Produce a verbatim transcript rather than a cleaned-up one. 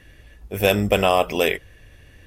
Vembanad Lake